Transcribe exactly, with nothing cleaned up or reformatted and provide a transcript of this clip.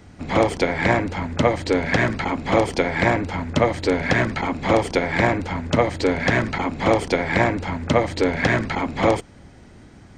puff the hand pump, puff the hand pump, puff the hand pump, puff the hand pump, puff the hand pump, puff the hand pump, puff the hand pump, puff the hand pump, puff.